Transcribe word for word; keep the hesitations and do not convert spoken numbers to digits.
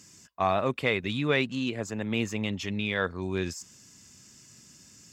Uh, okay, the U A E has an amazing engineer who is